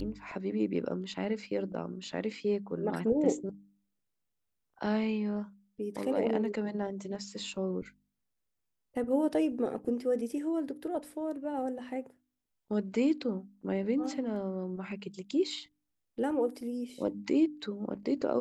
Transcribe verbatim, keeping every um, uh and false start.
فحبيبي بيبقى مش عارف يرضع، مش عارف ياكل مع مخنوق. التسنين. ايوه بيتخنق والله انا من. كمان عندي نفس الشعور. طب هو طيب ما كنت وديتيه هو لدكتور اطفال بقى ولا حاجة؟ وديته، ما يا بنتي اه. انا ما حكيتلكيش. لا ما قلتليش. وديته وديته